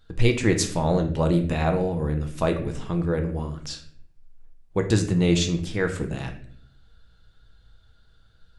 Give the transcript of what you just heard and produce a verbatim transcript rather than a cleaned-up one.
The patriots fall in bloody battle or in the fight with hunger and want. What does the nation care for that?